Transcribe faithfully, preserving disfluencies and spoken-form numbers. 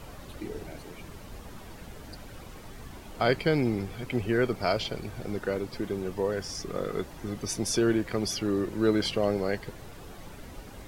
to the organization. I can I can hear the passion and the gratitude in your voice. Uh, the, the sincerity comes through really strong, Mike.